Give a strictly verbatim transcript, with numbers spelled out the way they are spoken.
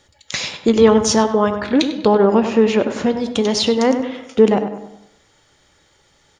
Il est entièrement inclus dans le refuge faunique national de la.